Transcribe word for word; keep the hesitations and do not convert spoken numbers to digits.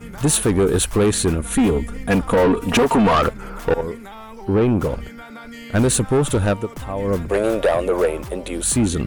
This figure is placed in a field and called Jokumar or rain god, and is supposed to have the power of bringing down the rain in due season.